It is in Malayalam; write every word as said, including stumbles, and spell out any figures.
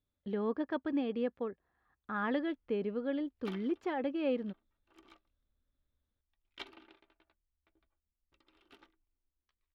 ലോകകപ്പ് നേടിയപ്പോൾ ആളുകൾ തെരുവുകളിൽ തുള്ളിച്ചാടുകയായിരുന്നു.